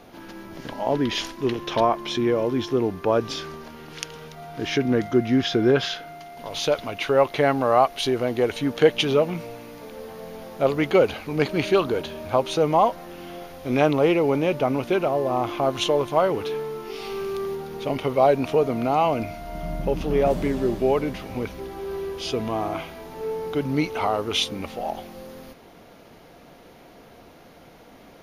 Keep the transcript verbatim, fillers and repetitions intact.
all these little tops here, all these little buds. They should make good use of this. I'll set my trail camera up, see if I can get a few pictures of them. That'll be good. It'll make me feel good. It helps them out. And then later, when they're done with it, I'll uh, harvest all the firewood. So I'm providing for them now, and hopefully I'll be rewarded with some uh, good meat harvest in the fall.